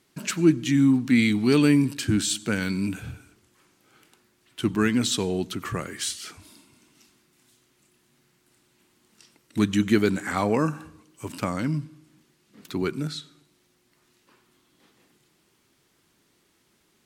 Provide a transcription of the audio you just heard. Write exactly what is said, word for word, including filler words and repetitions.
How much would you be willing to spend to bring a soul to Christ? Would you give an hour of time to witness?